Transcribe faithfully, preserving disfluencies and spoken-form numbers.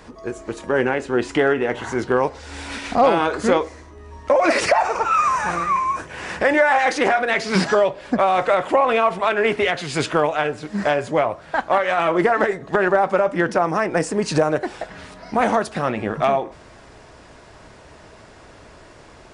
It's, it's very nice, very scary, The Exorcist Girl. Oh, uh, so, oh, and you actually have an Exorcist Girl uh, crawling out from underneath the Exorcist Girl as as well. All right, uh, we got ready, ready to wrap it up here, Tom. Hi, nice to meet you down there. My heart's pounding here. Uh,